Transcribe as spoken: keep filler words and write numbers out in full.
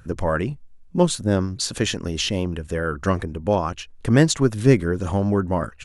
The party, most of them sufficiently ashamed of their drunken debauch, commenced with vigor the homeward march.